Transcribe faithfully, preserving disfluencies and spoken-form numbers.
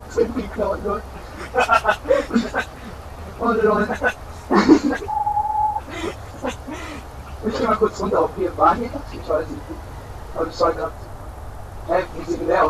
Ich stehe mal kurz runter auf hier. War hier Taxi? Ich weiß nicht. Aber das war gerade. Hä? Wie sieht denn der aus?